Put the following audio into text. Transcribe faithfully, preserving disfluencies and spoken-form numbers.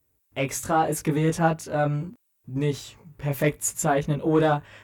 extra es gewählt hat, ähm, nicht perfekt zu zeichnen oder